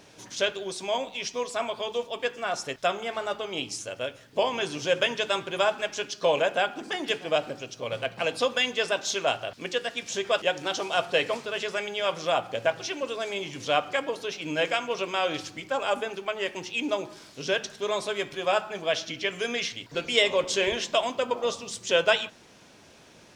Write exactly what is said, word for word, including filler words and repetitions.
przed ósmą i sznur samochodów o piętnastej. Tam nie ma na to miejsca, tak? Pomysł, że będzie tam prywatne przedszkole, tak? To będzie prywatne przedszkole, tak? Ale co będzie za trzy lata? Będzie taki przykład jak z naszą apteką, która się zamieniła w Żabkę, tak? To się może zamienić w Żabkę, albo w coś innego, a może mały szpital, a ewentualnie jakąś inną rzecz, którą sobie prywatny właściciel wymyśli. Dobije go czynsz, to on to po prostu sprzeda i